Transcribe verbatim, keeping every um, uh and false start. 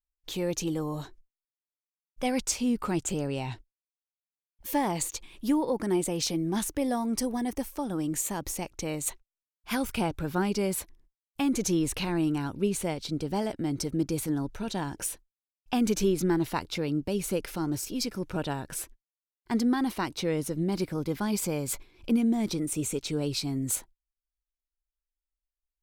Security law. There are two criteria. First, your organisation must belong to one of the following subsectors: healthcare providers, entities carrying out research and development of medicinal products, entities manufacturing basic pharmaceutical products, and manufacturers of medical devices in emergency situations.